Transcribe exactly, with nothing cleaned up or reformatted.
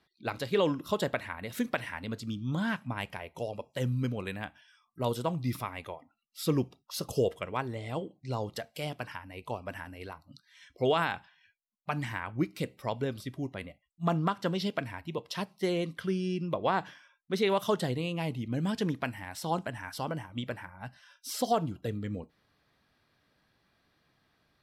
หลังจากที่เราเข้าใจปัญหาเนี่ยซึ่งปัญหาเนี่ยมันจะมีมากมายก่ายกองแบบเต็มไปหมดเลยนะฮะเราจะต้อง define ก่อนสรุปสโคปก่อนว่าแล้วเราจะแก้ปัญหาไหนก่อนปัญหาไหนหลังเพราะว่าปัญหา wicked problem ที่พูดไปเนี่ยมันมักจะไม่ใช่ปัญหาที่แบบชัดเจน clean แบบว่าไม่ใช่ว่าเข้าใจได้ง่ายๆดีมันมักจะมีปัญหาซ้อนปัญหาซ้อนปัญหามีปัญหาซ่อนอยู่เต็มไปหมด